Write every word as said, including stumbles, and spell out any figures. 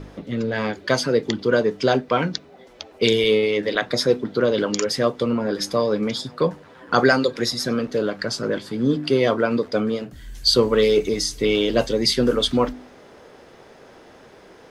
en la Casa de Cultura de Tlalpan, eh, de la Casa de Cultura de la Universidad Autónoma del Estado de México, hablando precisamente de la Casa de Alfeñique, hablando también sobre este, la tradición de los muertos